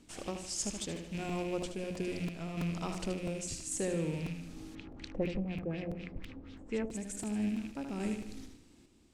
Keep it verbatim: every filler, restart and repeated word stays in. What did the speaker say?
of subject now, what we are doing um, after this. So, taking a break. See you up next time. Bye bye.